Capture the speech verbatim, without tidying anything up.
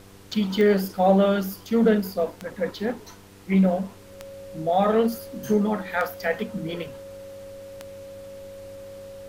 teachers, scholars, students of literature, we know morals do not have static meaning.